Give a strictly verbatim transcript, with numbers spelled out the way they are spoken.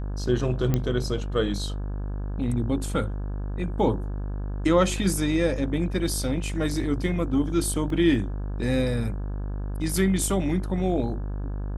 seja um termo interessante para isso. Hum, eu boto fé. E, pô, eu acho que isso aí é, é bem interessante, mas eu tenho uma dúvida sobre. É, isso aí me soa muito como